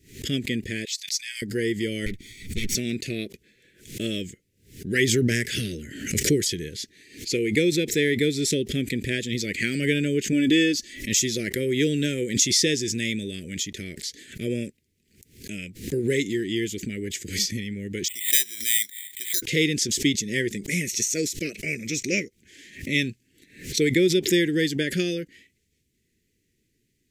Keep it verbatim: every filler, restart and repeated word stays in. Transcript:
pumpkin patch that's now a graveyard. It's on top of Razorback Holler. Of course it is. So he goes up there, he goes to this old pumpkin patch, and he's like, how am I going to know which one it is? And she's like, oh, you'll know. And she says his name a lot when she talks. I won't uh, berate your ears with my witch voice anymore, but she says his name. Just her cadence of speech and everything. Man, it's just so spot on. I just love it. And so he goes up there to Razorback Holler.